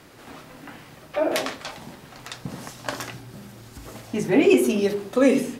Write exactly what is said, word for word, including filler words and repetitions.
He's very easy here, please.